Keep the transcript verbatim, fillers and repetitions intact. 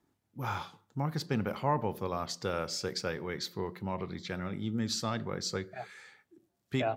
Wow, the market's been a bit horrible for the last uh, six, eight weeks for commodities generally. You've moved sideways. So yeah. Pe- yeah.